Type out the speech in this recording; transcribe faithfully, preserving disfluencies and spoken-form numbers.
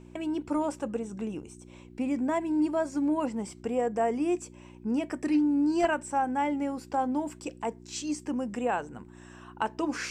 нами не просто брезгливость, перед нами невозможность преодолеть некоторые нерациональные установки о чистом и грязном, о том,